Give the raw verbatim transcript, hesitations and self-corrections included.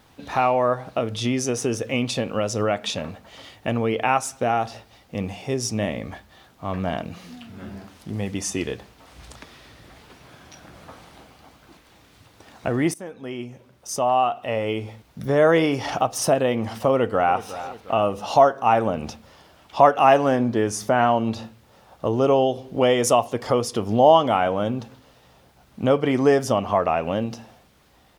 power of Jesus' ancient resurrection. And we ask that in his name. Amen. Amen. You may be seated. I recently saw a very upsetting photograph of Hart Island. Hart Island is found a little ways off the coast of Long Island. Nobody lives on Hart Island.